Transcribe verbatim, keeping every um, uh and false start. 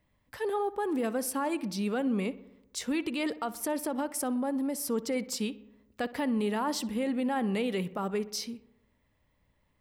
एखन हम अपन व्यावसायिक जीवनमे छूटि गेल अवसरसभक सम्बन्धमे सोचैत छी तखन निराश भेल बिना नहि रहि पाबैत छी।